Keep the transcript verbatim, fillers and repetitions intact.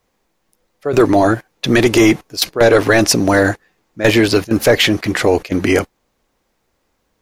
Furthermore, to mitigate the spread of ransomware, measures of infection control can be applied.